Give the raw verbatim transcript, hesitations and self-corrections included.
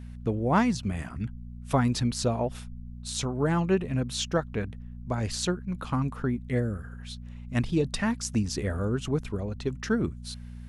The wise man finds himself surrounded and obstructed by certain concrete errors, and he attacks these errors with relative truths.